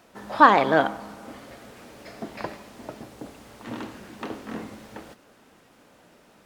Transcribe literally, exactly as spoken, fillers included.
快乐。